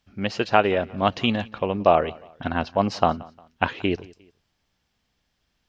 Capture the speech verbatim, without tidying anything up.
Miss Italia Martina Colombari and has one son, Achille.